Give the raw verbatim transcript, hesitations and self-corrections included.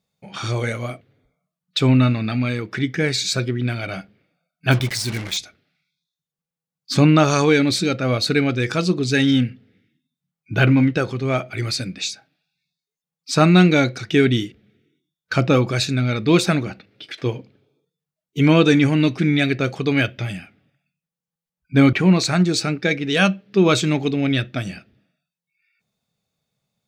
母親は長男の名前を繰り返し叫びながら泣き崩れました。そんな母親の姿はそれまで家族全員誰も見たことはありませんでした。三男が駆け寄り、肩を貸しながらどうしたのかと聞くと、今まで日本の国にあげた子供やったんや。でも今日のさんじゅうさんかい忌でやっとわしの子供にやったんや。